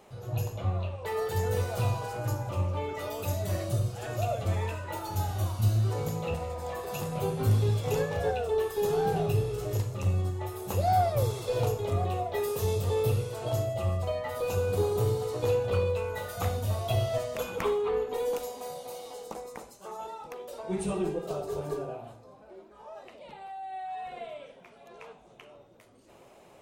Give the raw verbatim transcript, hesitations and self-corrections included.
We totally uh, planned that out.